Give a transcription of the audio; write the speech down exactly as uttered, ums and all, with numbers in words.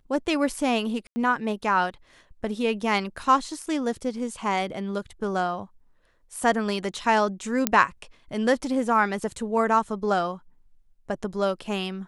What they were saying he could not make out, but he again cautiously lifted his head and looked below. Suddenly the child drew back and lifted his arm as if to ward off a blow. But the blow came.